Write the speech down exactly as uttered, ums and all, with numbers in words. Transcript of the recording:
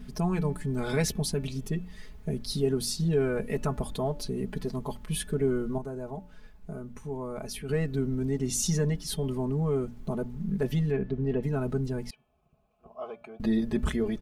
et donc une responsabilité euh, qui elle aussi euh, est importante et peut-être encore plus que le mandat d'avant euh, pour euh, assurer de mener les six années qui sont devant nous euh, dans la, la ville, de mener la ville dans la bonne direction. Alors avec euh, des, des priorités